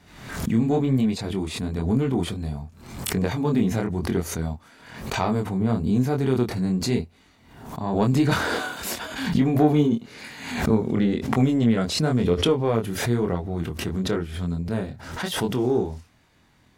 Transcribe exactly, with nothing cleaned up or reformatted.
윤보미님이 자주 오시는데 오늘도 오셨네요. 근데 한 번도 인사를 못 드렸어요. 다음에 보면 인사드려도 되는지 어, 원디가 윤보미 우리 보미님이랑 친하면 여쭤봐 주세요라고 이렇게 문자를 주셨는데 사실 저도